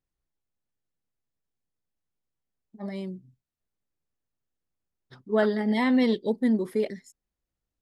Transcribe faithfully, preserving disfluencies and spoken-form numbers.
تمام. ولا نعمل اوبن بوفيه احسن؟